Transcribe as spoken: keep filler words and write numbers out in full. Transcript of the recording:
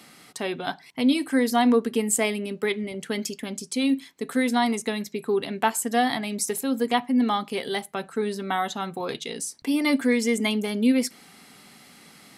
October. A new cruise line will begin sailing in Britain in twenty twenty-two. The cruise line is going to be called Ambassador and aims to fill the gap in the market left by cruise and maritime voyages. P and O Cruises named their newest